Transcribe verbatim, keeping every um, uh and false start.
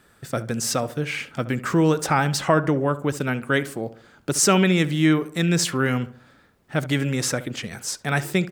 if I've been selfish, I've been cruel at times, hard to work with and ungrateful. But so many of you in this room have given me a second chance. And I think